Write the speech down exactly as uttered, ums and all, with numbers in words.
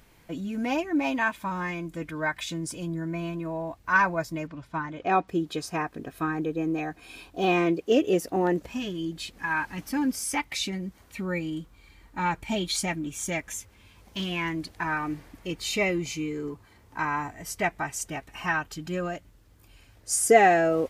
You may or may not find the directions in your manual. I wasn't able to find it. L P just happened to find it in there. And it is on page, uh, it's on section three, uh, page seventy-six. And um, it shows you uh, step by step how to do it. So